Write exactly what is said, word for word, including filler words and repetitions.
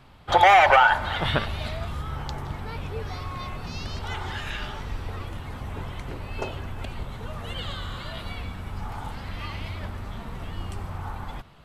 Tomorrow, Brian.